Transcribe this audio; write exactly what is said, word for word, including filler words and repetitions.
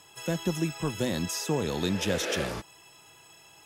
effectively prevents soil ingestion.